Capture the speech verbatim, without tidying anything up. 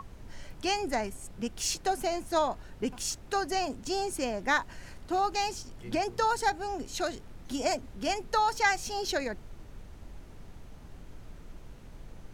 現在歴史と戦争、歴史と人生が桃源幻冬舎文書幻冬舎新書より